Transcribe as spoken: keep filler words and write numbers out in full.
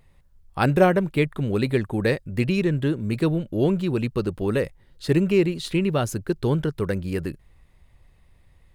அன்றாடம் கேட்கும் ஒலிகள்கூட திடீரென்று மிகவும் ஓங்கி ஒலிப்பது போல சிருங்கேரி ஸ்ரீநிவாசுக்குத் தோன்றத் தொடங்கியது.